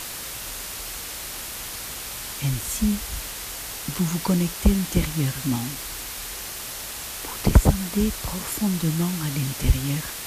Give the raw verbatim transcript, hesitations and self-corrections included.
Ainsi, vous vous connectez intérieurement. Vous descendez profondément à l'intérieur